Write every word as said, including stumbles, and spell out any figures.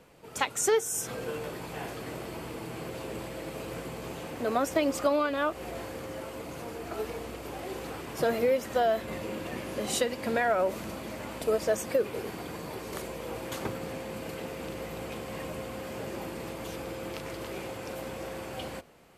Texas. The Mustang's going out. So here's the, the Chevy Camaro to assess the coupe.